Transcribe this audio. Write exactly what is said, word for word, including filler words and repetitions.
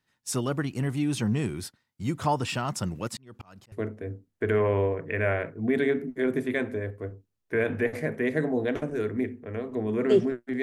Celebrity interviews or news, you call the shots on what's in your podcast. Fuerte, pero era muy gratificante después. Te, da- te deja, te deja como ganas de dormir, ¿o no? Como duermes Sí. muy bien.